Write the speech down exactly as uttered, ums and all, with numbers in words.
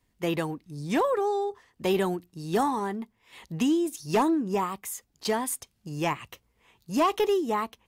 They don't yodel. They don't yawn. These young yaks just yak. Yakety yak,